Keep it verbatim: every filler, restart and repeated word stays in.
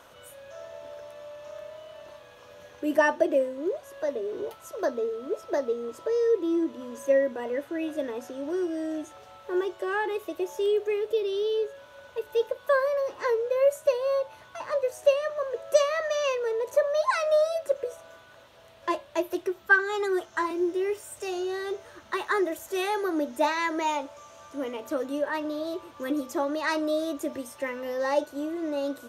We got Balloons, Balloons, Balloons, Balloons, Boo-doo-doos. There are Butterfrees and I see Woo-woos. Oh my god, I think I see Rookities. I think I finally understand. I understand what my damn man when they tell me I need to be. I, I think I finally understand. I understand what my damn man when I told you I need, when he told me I need to be stronger like you. Thank you.